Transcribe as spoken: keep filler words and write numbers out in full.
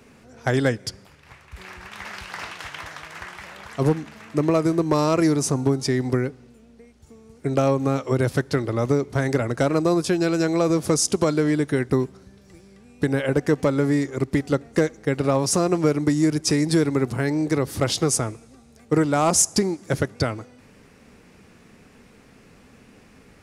Highlight. അപ്പം നമ്മൾ അതിൽ നിന്ന് മാറി ഒരു സംഭവം ചെയ്യുമ്പോൾ ഉണ്ടാവുന്ന ഒരു എഫക്റ്റ് ഉണ്ടല്ലോ, അത് ഭയങ്കരമാണ്. കാരണം എന്താണെന്ന് വെച്ച് കഴിഞ്ഞാൽ ഞങ്ങളത് ഫസ്റ്റ് പല്ലവിയിൽ കേട്ടു, പിന്നെ ഇടയ്ക്ക് പല്ലവി റിപ്പീറ്റിലൊക്കെ കേട്ടിട്ട് അവസാനം വരുമ്പോൾ ഈ ഒരു ചേഞ്ച് വരുമ്പോൾ ഭയങ്കര ഫ്രഷ്നെസ്സാണ്, ഒരു ലാസ്റ്റിംഗ് എഫക്റ്റാണ്.